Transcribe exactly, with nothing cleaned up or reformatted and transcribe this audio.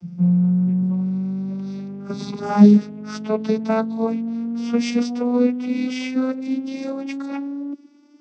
Знаю, что ты такой. Существует еще и девочка.